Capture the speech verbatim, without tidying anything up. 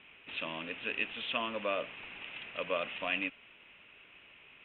song. It's a, it's a song about about finding